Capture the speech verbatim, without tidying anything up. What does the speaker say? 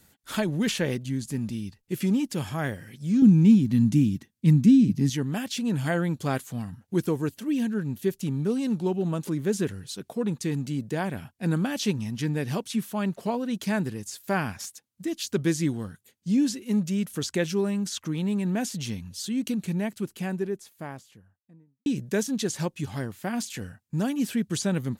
I wish I had used Indeed. If you need to hire, you need Indeed. Indeed is your matching and hiring platform with over three hundred fifty million global monthly visitors, according to Indeed data, and a matching engine that helps you find quality candidates fast. Ditch the busy work. Use Indeed for scheduling, screening, and messaging so you can connect with candidates faster. And Indeed doesn't just help you hire faster. ninety-three percent of employers